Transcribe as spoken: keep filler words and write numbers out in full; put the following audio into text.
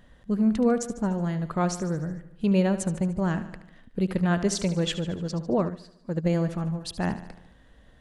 Looking towards the plowland across the river, he made out something black, but he could not distinguish whether it was a horse or the bailiff on horseback.